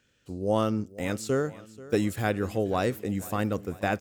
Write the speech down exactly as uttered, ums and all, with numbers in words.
one answer that you've had your whole life, and you find out that that's